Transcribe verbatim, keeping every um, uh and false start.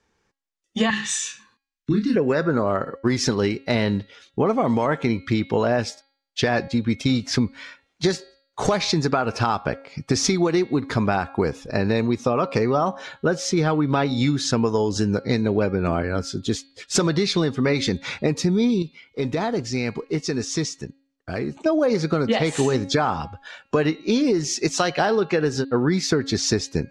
Yes. We did a webinar recently, and one of our marketing people asked ChatGPT some just questions about a topic to see what it would come back with. And then we thought, okay, well, let's see how we might use some of those in the in the webinar. You know, so just some additional information. And to me, in that example, it's an assistant, right? No way is it going to yes. take away the job, but it is, it's like I look at it as a research assistant.